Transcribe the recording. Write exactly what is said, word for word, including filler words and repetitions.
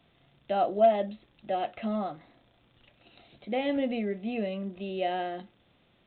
dot webs dot com. Today I'm going to be reviewing the uh,